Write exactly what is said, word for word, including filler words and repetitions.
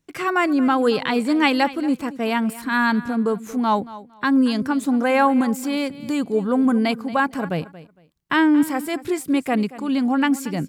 खामानि मावै आइजें-आइलाफोरनि थाखाय आं सानफ्रोमबो फुंआव आंनि ओंखाम संग्रायाव मोनसे दै गब्लं मोन्नायखौ बाथारबाय। आं सासे फ्रिज मेकानिकखौ लिंहरनांसिगोन।